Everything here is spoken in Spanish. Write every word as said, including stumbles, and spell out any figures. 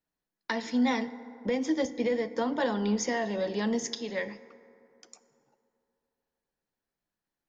Al final, Ben se despide de Tom para unirse a la rebelión Skitter.